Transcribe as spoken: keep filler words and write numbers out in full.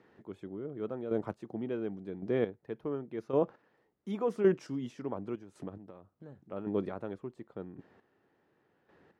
것이고요. 여당 야당 같이 고민해야 되는 문제인데 대통령께서 이것을 주 이슈로 만들어 주셨으면 한다라는 네. 것 야당의 솔직한